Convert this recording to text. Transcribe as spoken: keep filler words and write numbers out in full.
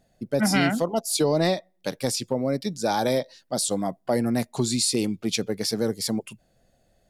di pezzi uh-huh. di informazione perché si può monetizzare, ma insomma poi non è così semplice, perché se è vero che siamo tutti